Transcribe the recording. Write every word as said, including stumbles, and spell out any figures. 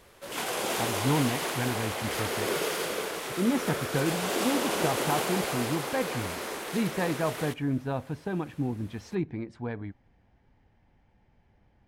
That is your next renovation project. In this episode, we'll discuss how to improve your bedroom. These days our bedrooms are for so much more than just sleeping, it's where we